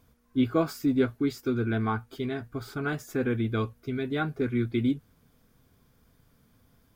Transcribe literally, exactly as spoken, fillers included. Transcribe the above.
I costi di acquisto delle macchine possono essere ridotti mediante il riutilizzo